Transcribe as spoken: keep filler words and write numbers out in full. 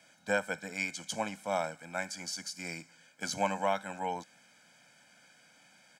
Death at the age of twenty-five in nineteen sixty-eight is one of rock and roll's